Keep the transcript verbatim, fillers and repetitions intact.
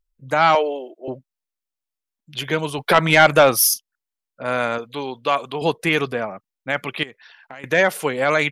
dar o, o digamos, o caminhar das, uh, do, do, do roteiro dela, né? Porque a ideia foi ela ir